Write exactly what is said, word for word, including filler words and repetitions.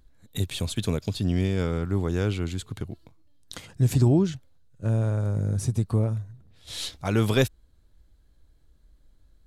Et puis ensuite, on a continué euh, le voyage jusqu'au Pérou. Le fil rouge, euh, c'était quoi ? Ah, le vrai